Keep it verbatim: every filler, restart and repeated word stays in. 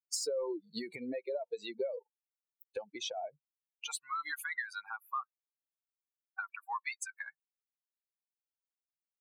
So you can make it up as you go. Don't be shy. Just move your fingers and have fun. After four beats, okay?